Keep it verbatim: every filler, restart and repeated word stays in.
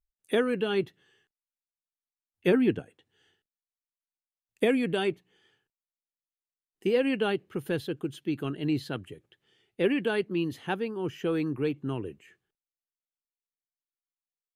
erudite, erudite, erudite. The erudite professor could speak on any subject. Erudite means having or showing great knowledge.